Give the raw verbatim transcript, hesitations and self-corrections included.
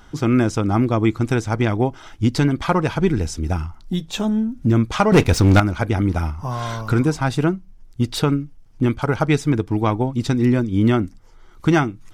선언에서 남과 북이 컨트롤에서 합의하고 이천 년 팔월에 합의를 했습니다. 이천 년 팔월에 개성단을 합의합니다. 아. 그런데 사실은 이천 년 팔월 합의했음에도 불구하고 이천일 년, 이 년 그냥